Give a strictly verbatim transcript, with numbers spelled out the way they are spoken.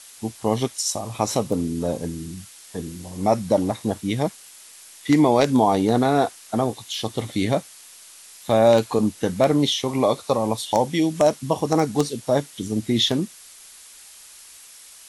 وبروجكتس على حسب ال- ال- المادة اللي احنا فيها. في مواد معينة أنا ما كنتش شاطر فيها، فكنت برمي الشغل أكتر على أصحابي وباخد أنا الجزء بتاع البرزنتيشن.